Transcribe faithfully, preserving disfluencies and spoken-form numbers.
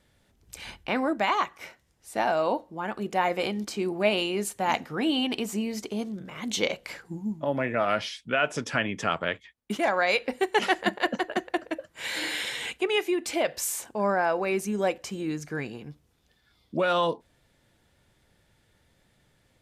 And we're back. So why don't we dive into ways that green is used in magic? Ooh. Oh my gosh, that's a tiny topic. Yeah, right? Give me a few tips or uh, ways you like to use green. Well,